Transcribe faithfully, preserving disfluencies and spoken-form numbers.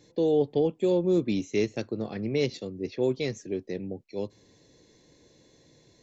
トを東京ムービー制作のアニメーションで表現する点も共通